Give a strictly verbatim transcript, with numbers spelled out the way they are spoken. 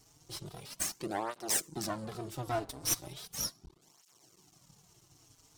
Rechts, genauer des besonderen Verwaltungsrechts.